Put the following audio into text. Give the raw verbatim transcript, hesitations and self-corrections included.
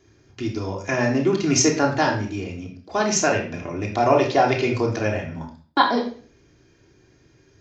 Pido, eh, negli ultimi settanta anni di Eni, quali sarebbero le parole chiave che incontreremmo? Ma, eh,